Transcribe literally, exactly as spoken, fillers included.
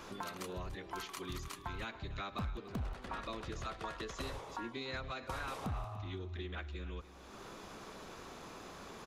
Dando ordem pros polícia que vim aqui acabar com tudo. Pra onde isso acontecer, se vier vai ganhar. Que o crime aqui no